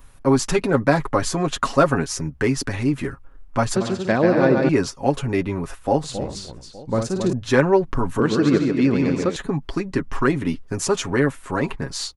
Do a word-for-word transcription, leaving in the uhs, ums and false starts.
I was taken aback by so much cleverness and base behavior, by such valid ideas alternating with falseness, by such a general perversity of feeling and such complete depravity and such rare frankness.